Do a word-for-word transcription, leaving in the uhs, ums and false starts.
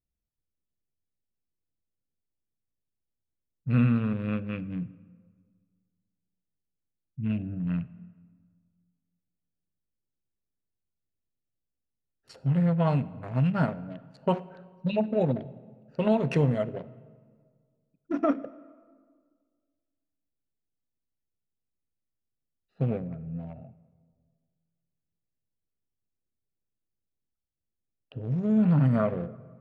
うんうんうんうん。うんうんうん。それはなんなんやろね。そその方がその方が興味あるわ。そうやんな。どうなんやろ。